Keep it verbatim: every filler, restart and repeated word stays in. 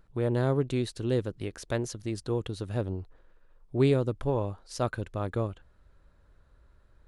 We are now reduced to live at the expense of these daughters of heaven. We are the poor, succored by God.